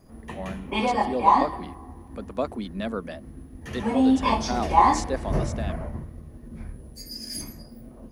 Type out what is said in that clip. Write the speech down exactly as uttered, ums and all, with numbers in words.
corn, just peel the buckwheat. But the buckwheat never bent. It held its own power, stiff on the stem.